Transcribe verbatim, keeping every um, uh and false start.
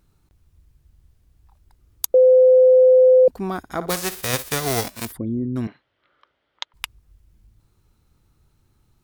Kuma abɔdze fɛɛfɛw wɔ mfonyin no mu.